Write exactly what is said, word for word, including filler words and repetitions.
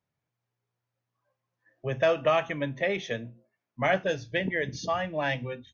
Without documentation, Martha's Vineyard Sign Language